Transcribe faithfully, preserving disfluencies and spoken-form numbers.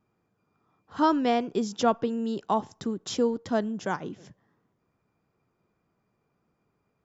Hermann is dropping me off to Chiltern Drive